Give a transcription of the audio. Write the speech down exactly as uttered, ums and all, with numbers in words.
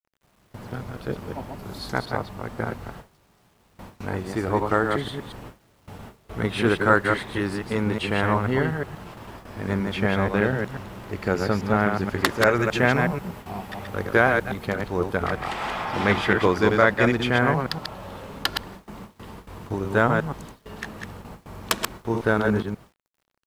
That's it. Snaps out like that. Now you see the whole cartridge. Make sure the cartridge is in the channel here and in the channel there, because sometimes if it gets out of the channel like that, you can't pull it down. So make sure it goes back in the channel. Pull it down. Pull it down in the